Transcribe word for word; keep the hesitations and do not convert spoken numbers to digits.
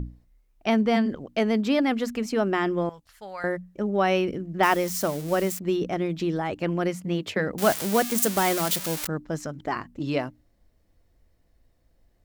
And then and then G N M just gives you a manual for why that is so. What is the energy like, and what is nature? What what is the biological purpose of that? Yeah.